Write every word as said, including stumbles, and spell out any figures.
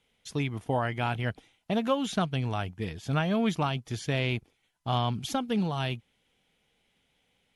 sleep before I got here. And it goes something like this. And I always like to say um, something like,